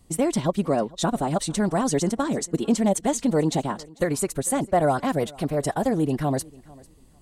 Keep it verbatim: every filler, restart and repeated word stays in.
is there to help you grow. Shopify helps you turn browsers into buyers with the internet's best converting checkout. thirty-six percent better on average compared to other leading commerce.